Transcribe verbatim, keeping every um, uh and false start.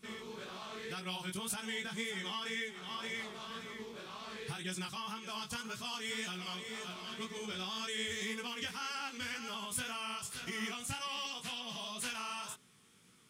در راه تو سر می دهیم آری هرگز نخواهم داد تن به خاری الموت رکوب داری این بانگ حلم ناصر است ایران سراپا حاضر است